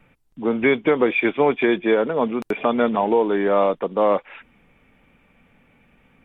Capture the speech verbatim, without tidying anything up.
군대 때 시소 제제는 아주 산에 나로려야 단다